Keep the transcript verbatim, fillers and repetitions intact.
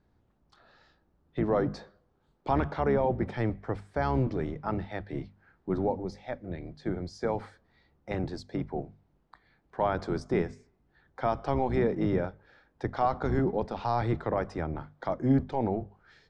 He wrote, Pana Kareao became profoundly unhappy with what was happening to himself and his people. Prior to his death, ka tangohia ia te kākahu o te hāhi karaiti ana, ka ū tono